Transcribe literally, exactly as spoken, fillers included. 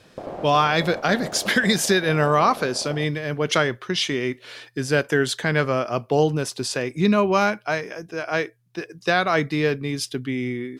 Well, I've I've experienced it in our office. I mean, and which I appreciate is that there's kind of a, a boldness to say, you know what, I I th- that idea needs to be